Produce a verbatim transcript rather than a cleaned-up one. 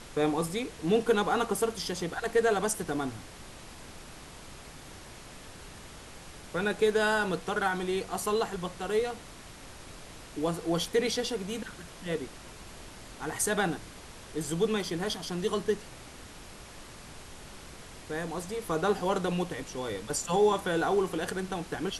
فاهم قصدي؟ ممكن ابقى انا كسرت الشاشه، يبقى انا كده لبست ثمنها. فانا كده مضطر اعمل ايه؟ اصلح البطاريه و- واشتري شاشه جديده على حسابي، على حساب انا، الزبون ما يشيلهاش عشان دي غلطتي. فاهم قصدي؟ فده الحوار ده متعب شويه، بس هو في الاول وفي الاخر انت ما بتعملش